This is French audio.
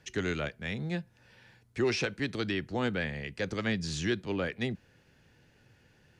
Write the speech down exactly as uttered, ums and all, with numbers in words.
que le Lightning. Puis au chapitre des points, ben quatre-vingt-dix-huit pour le Lightning.